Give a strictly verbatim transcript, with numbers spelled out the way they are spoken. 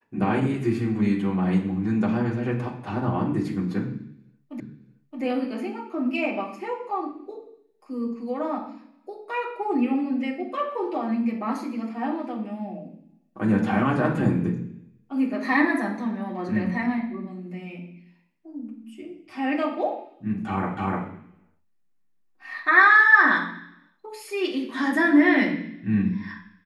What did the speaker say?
나이 드신 분이 좀 많이 먹는다 하면 사실 다, 다 나왔는데 지금쯤. 내가 그러니까 생각한 게 막 새우깡 꼭 그 그거랑 꽃갈콘 이런 건데 꽃갈콘도 아닌 게 맛이 네가 다양하다며. 아니야, 다양하지 않다 했는데. 아 그러니까 다양하지 않다며. 맞아 내가 음, 다양하게 물어봤는데 어 뭐지? 달다고? 음, 달아, 달아. 아 혹시 이 과자는 음.